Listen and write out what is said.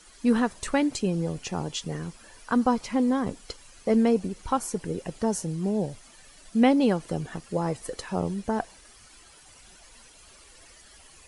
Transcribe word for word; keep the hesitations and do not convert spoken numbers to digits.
You have twenty in your charge now, and by tonight there may be possibly a dozen more. Many of them have wives at home, but